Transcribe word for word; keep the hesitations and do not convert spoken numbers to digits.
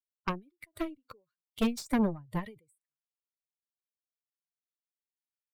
アメリカ大陸を発見したのは誰ですか？